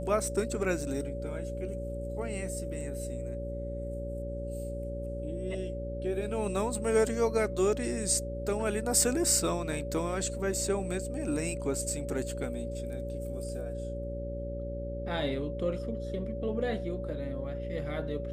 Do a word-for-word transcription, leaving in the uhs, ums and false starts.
bastante o brasileiro, então acho que ele conhece bem assim, né? E querendo ou não, os melhores jogadores estão ali na seleção, né? Então eu acho que vai ser o mesmo elenco, assim, praticamente, né? O que, que você acha? Ah, eu torço sempre pelo Brasil, cara. Eu acho errado eu